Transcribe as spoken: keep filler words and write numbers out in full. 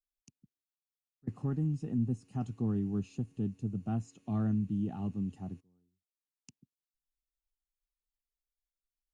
Recordings in this category were shifted to the Best R and B Album category.